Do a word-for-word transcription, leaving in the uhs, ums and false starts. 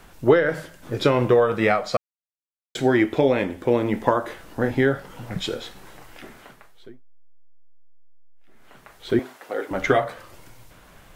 with its own door to the outside. It's where you pull in. You pull in, you park right here. Watch this. See? See? There's my truck.